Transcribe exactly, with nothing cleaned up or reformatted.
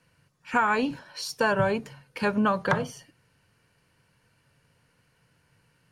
Rhai steroid cefnogaeth